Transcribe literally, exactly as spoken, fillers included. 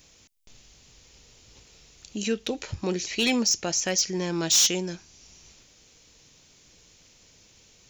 ютуб мультфильм спасательная машина